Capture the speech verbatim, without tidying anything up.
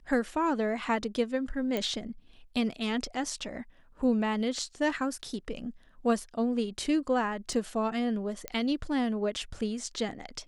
Her father had given permission, and Aunt Esther, who managed the housekeeping, was only too glad to fall in with any plan which pleased Janet.